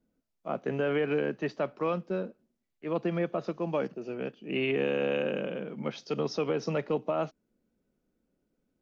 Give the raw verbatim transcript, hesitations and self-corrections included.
Pá, tem de haver, tem de estar pronta e volta e meia passa o comboio, estás a ver? E, uh, mas se tu não soubesse onde é que ele passa,